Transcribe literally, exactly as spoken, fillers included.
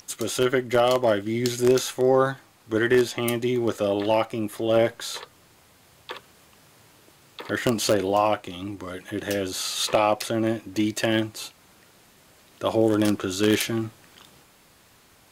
specific job I've used this for, but it is handy with a locking flex. I shouldn't say locking, but it has stops in it, detents, to hold it in position.